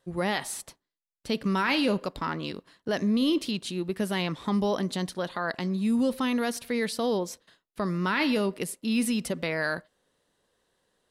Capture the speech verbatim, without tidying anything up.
Rest. Take my yoke upon you. Let me teach you, because I am humble and gentle at heart, and you will find rest for your souls. For my yoke is easy to bear,